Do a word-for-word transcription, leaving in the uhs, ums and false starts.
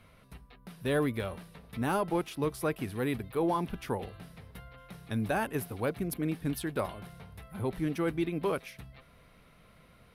There we go. Now Butch looks like he's ready to go on patrol. And that is the Webkinz Mini Pincer dog. I hope you enjoyed meeting Butch.